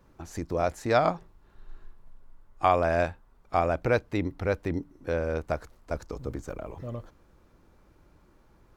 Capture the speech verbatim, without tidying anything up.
situácia, ale, ale predtým, predtým e, tak, tak to, to vyzeralo. Ano.